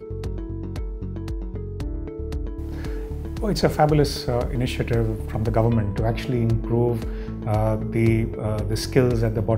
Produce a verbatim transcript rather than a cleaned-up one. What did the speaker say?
Oh, it's a fabulous uh, initiative from the government to actually improve uh, the, uh, the skills at the bottom